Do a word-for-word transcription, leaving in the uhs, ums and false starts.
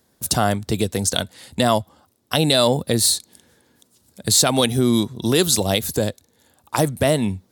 time to get things done. Now, I know as as someone who lives life that I've been